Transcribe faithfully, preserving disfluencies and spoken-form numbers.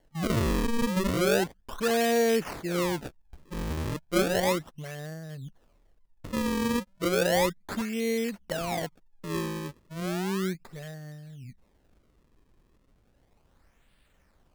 Precious Batman, but keep up if you can.